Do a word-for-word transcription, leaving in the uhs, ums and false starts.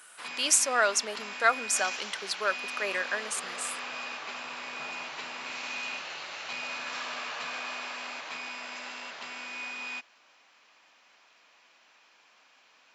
These sorrows made him throw himself into his work with greater earnestness.